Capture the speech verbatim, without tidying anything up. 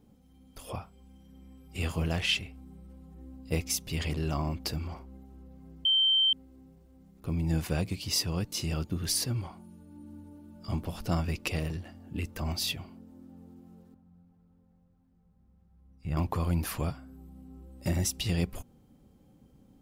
trois et relâchez. Expirez lentement, comme une vague qui se retire doucement, emportant avec elle les tensions. Et encore une fois, inspirez